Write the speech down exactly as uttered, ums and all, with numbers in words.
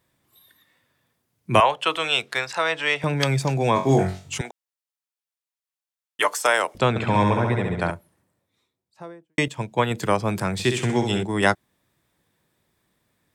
마오쩌둥이 이끈 사회주의 혁명이 성공하고 중국 역사에 없던 경험을 하게 됩니다. 사회주의 정권이 들어선 당시 중국 인구 약